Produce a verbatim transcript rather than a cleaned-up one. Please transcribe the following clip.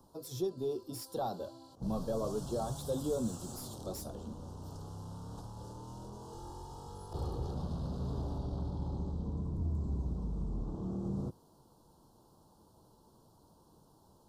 G D Estrada, uma bela obra de arte italiana, diga-se de passagem.